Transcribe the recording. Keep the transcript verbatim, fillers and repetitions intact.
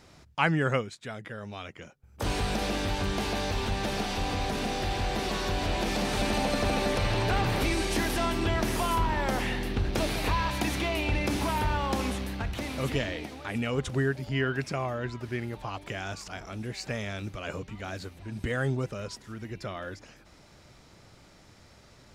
I'm your host, John Caramonica. Okay, I know it's weird to hear guitars at the beginning of Popcast. I understand, but I hope you guys have been bearing with us through the guitars.